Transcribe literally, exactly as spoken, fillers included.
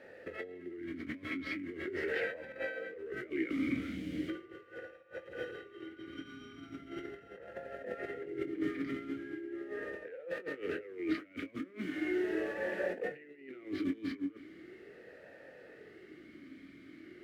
Always must receive a visit from the rebellion. Yes, Harold Skydogger. What do you mean I was supposed to...